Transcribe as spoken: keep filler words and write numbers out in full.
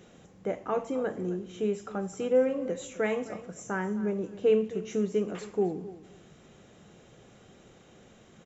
that ultimately she is considering the strengths of her son when it came to choosing a school.